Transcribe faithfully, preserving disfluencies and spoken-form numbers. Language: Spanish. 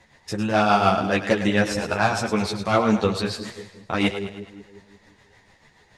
la, la alcaldía se atrasa con ese pago, entonces ahí